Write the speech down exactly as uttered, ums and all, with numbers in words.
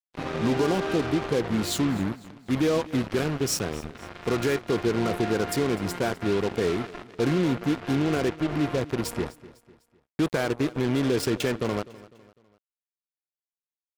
L'Ugonotto Duca di Sully ideò il Grand Dessin, progetto per una federazione di stati europei riuniti in una repubblica cristiana. Più tardi, nel milleseicentonovantanove,